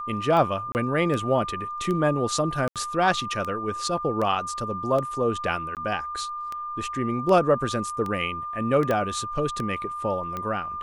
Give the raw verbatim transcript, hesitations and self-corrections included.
In Java, when rain is wanted, two men will sometimes thrash each other with supple rods till the blood flows down their backs. The streaming blood represents the rain, and no doubt is supposed to make it fall on the ground.